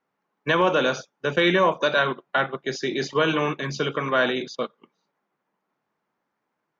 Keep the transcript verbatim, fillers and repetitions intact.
Nevertheless, the failure of that advocacy is well known in Silicon Valley circles.